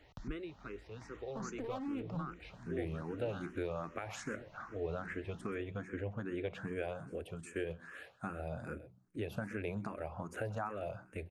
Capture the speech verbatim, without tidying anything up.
奥斯特利旅游的一个巴士，我当时就作为一个学生会的一个成员，我就去呃也算是领导，然后参加了那个